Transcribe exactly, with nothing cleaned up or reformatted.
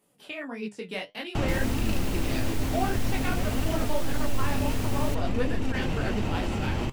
Camry to get anywhere you need to go. Or check out the affordable and reliable Corolla with a trim for every lifestyle.